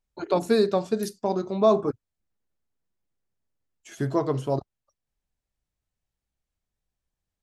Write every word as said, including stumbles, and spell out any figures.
T'en fais, t'en fais des sports de combat ou pas? Tu fais quoi comme sport de...